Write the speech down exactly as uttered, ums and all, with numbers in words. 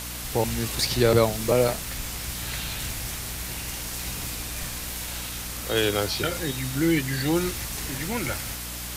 pour emmener tout ce qu'il y avait en bas là. Allez, là, c'est... Et du bleu et du jaune, et du monde là.